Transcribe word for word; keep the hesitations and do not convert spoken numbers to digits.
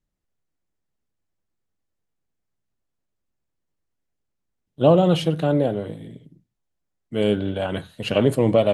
لا لا، انا الشركه عندي يعني بال- يعني شغالين في الموبايل